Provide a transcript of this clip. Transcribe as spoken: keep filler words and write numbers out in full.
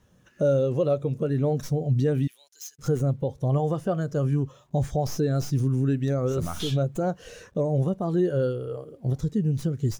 Euh, voilà, comme quoi les langues sont bien vivantes, c'est très important. Là, on va faire l'interview en français, hein, si vous le voulez bien, euh, ce matin. On va parler, euh, on va traiter d'une seule question.